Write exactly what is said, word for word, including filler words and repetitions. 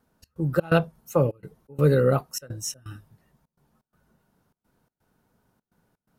Who galloped forward over the rocks and sand.